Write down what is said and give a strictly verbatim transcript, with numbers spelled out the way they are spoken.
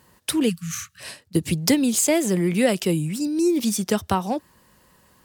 tous les goûts. Depuis deux mille seize, le lieu accueille huit mille visiteurs par an.